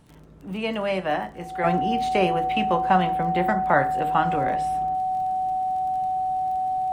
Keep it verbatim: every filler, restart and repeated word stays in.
Villanueva is growing each day with people coming from different parts of Honduras.